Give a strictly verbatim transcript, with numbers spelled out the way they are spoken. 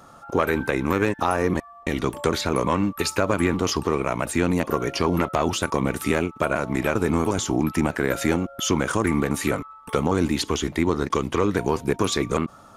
cuarenta y nueve a eme. El doctor Salomón estaba viendo su programación y aprovechó una pausa comercial para admirar de nuevo a su última creación, su mejor invención. Tomó el dispositivo de control de voz de Poseidón.